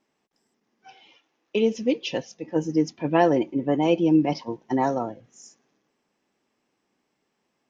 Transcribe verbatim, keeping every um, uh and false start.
It is of interest because it is prevalent in vanadium metal and alloys.